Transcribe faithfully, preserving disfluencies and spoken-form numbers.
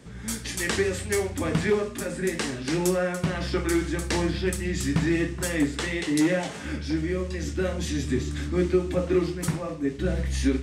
С небес не упадет прозрение. Желаю нашим людям больше не сидеть на измене. Я живьем не сдамся здесь, но это подружный главный так.